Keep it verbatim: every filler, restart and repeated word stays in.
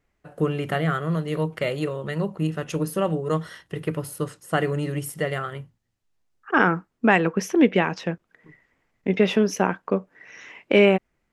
con l'italiano, no? Dico ok, io vengo qui, faccio questo lavoro perché posso f- stare con i turisti italiani. Ah, bello, questo mi piace, mi piace un sacco.